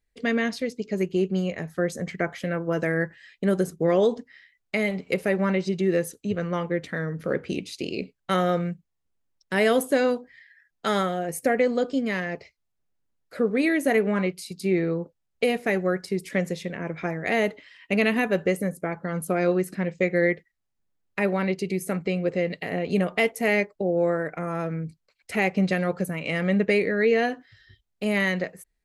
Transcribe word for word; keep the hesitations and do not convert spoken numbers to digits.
my master's because it gave me a first introduction of whether, you know, this world, and if I wanted to do this even longer term for a PhD. Um, I also uh, started looking at careers that I wanted to do if I were to transition out of higher ed. Again, I have a business background, so I always kind of figured I wanted to do something within, uh, you know, ed tech or um, tech in general, because I am in the Bay Area. And